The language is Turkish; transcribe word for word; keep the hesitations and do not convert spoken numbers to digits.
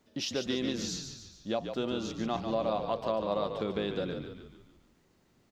İşlediğimiz, yaptığımız günahlara, hatalara tövbe edelim.